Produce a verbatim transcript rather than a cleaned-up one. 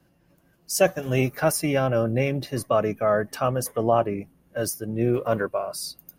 Secondly, Castellano named his bodyguard, Thomas Bilotti, as the new underboss.